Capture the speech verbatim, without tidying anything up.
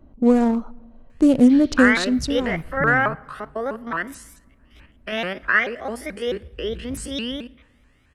Well, the invitations are off for now. a couple of months, and I also did agency